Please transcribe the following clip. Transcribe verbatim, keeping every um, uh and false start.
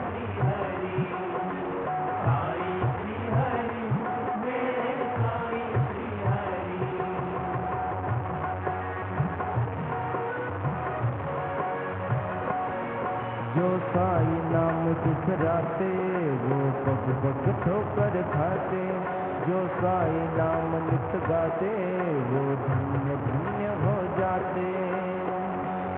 जो साई नाम बिसराते वो पग पग ठोकर खाते, जो साई नाम नित गाते वो धन्य धन्य हो जाते।